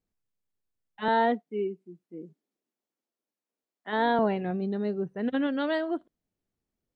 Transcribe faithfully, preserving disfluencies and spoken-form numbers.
Ah, sí, sí, sí. Ah, bueno, a mí no me gusta. No, no, no me gusta.